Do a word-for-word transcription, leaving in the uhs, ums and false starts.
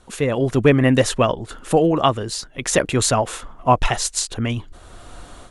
fear all the women in this world, for all others, except yourself, are pests to me.